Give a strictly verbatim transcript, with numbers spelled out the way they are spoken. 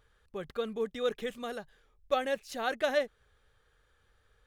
पटकन बोटीवर खेच मला. पाण्यात शार्क आहे.